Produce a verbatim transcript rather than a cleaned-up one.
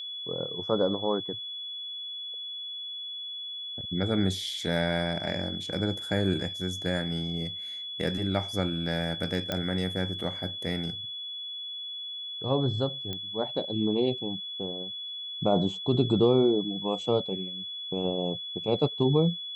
و- وفجأة انهار كده. مثلا مش آه، مش قادر أتخيل الإحساس ده يعني. هي دي اللحظة اللي بدأت ألمانيا فيها تتوحد تاني. اه بالظبط، يعني الوحدة الألمانية كانت آه، بعد سقوط الجدار مباشرة، يعني في في ثلاثة أكتوبر